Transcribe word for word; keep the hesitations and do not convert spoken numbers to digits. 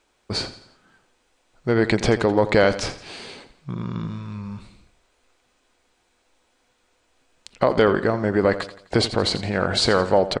Maybe we can take a look at, um, oh, there we go, maybe like this person here, Sarah Volter.